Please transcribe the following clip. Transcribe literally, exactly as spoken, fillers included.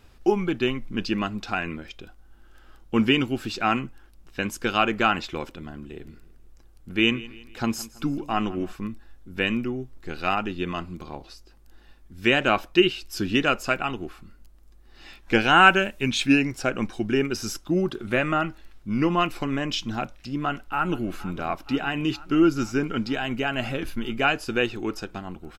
unbedingt mit jemandem teilen möchte. Und wen rufe ich an, wenn es gerade gar nicht läuft in meinem Leben? Wen kannst du anrufen, wenn du gerade jemanden brauchst? Wer darf dich zu jeder Zeit anrufen? Gerade in schwierigen Zeiten und Problemen ist es gut, wenn man Nummern von Menschen hat, die man anrufen darf, die einen nicht böse sind und die einen gerne helfen, egal zu welcher Uhrzeit man anruft.